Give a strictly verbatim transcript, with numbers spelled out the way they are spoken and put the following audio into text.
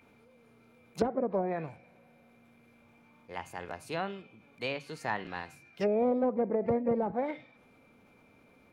Ya, pero todavía no. La salvación de sus almas. ¿Qué es lo que pretende la fe?